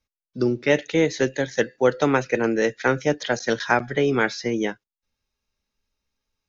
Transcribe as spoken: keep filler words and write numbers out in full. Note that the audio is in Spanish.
Dunkerque es el tercer puerto más grande de Francia tras El Havre y Marsella.